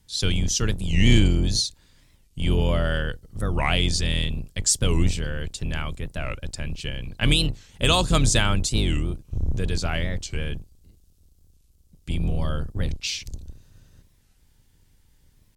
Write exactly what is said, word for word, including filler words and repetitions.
So you sort of use your Verizon exposure to now get that attention. I mean, it all comes down to the desire to be more rich.